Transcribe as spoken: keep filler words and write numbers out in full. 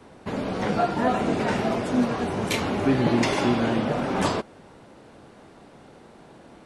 Bem-vindo.